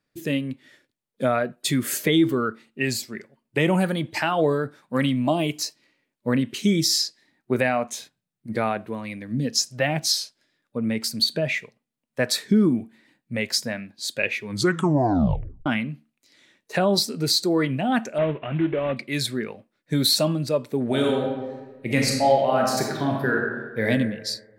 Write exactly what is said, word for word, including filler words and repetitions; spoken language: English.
thing uh, to favor Israel. They don't have any power or any might or any peace without God dwelling in their midst. That's what makes them special. That's who makes them special. And Zechariah nine tells the story not of underdog Israel, who summons up the will against all odds to conquer their enemies.